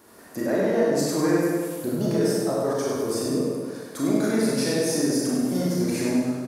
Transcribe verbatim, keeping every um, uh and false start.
The idea is to have the biggest aperture possible to increase the chances to hit the cube